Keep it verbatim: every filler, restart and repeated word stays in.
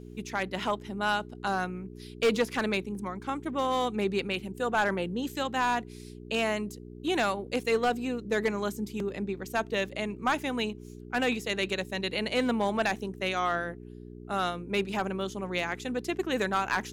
You tried to help him up. Um, it just kind of made things more uncomfortable. Maybe it made him feel bad or made me feel bad. And, you know, if they love you, they're going to listen to you and be receptive. And my family, I know you say they get offended. And in the moment, I think they are um, maybe have an emotional reaction. But typically, they're not actually